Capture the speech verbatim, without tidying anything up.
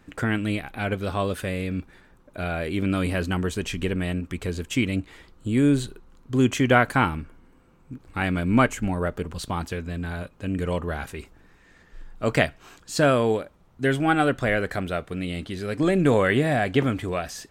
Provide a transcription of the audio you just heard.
currently out of the Hall of Fame, uh, even though he has numbers that should get him in because of cheating, use Blue Chew dot com. I am a much more reputable sponsor than uh, than good old Raffy. Okay, so there's one other player that comes up when the Yankees are like, Lindor, yeah, give him to us.